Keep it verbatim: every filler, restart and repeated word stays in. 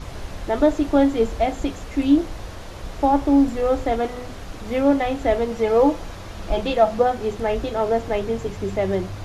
Number sequence is S six three four two zero seven zero nine seven zero and date of birth is nineteen August nineteen sixty-seven.